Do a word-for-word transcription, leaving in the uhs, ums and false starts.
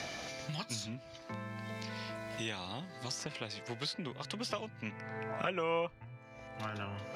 Mods? Mhm. Ja, was ist denn vielleicht? Wo bist denn du? Ach, du bist da unten. Hallo. Hallo.